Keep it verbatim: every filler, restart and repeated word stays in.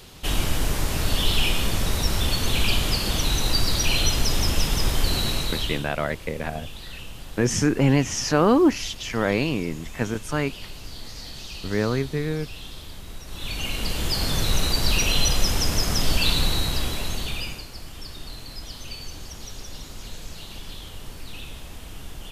Machine that arcade had. This is, and it's so strange because it's like, really, dude?